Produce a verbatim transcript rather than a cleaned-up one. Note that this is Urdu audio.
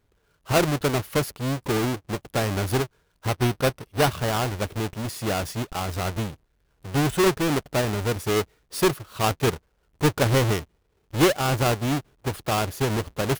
ہر متنفس کی کوئی نقطۂ نظر، حقیقت یا خیال رکھنے کی سیاسی آزادی، دوسروں کے نقطۂ نظر سے صرف خاطر کو کہے ہیں، یہ آزادی گفتار سے مختلف